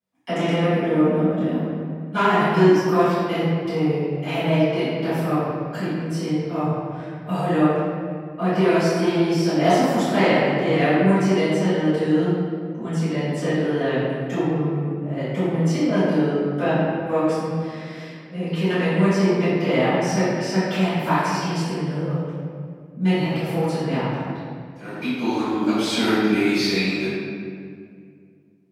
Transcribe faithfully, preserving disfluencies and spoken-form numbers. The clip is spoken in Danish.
Er det det, der kan blive opnået med det her? Nej, nej, han ved godt, at, øh, han er ikke den, der får krigen til at at holde op. Og det er også det, som er så frustrerende, det er uanset antallet af døde, uanset antallet af dokum af dokumenterede døde, børn, voksne, øh, kvinder, mænd, uanset hvem det er, så så kan han faktisk ikke stille noget op. Men han kan fortsætte med at arbejde. There are people who absurdly say that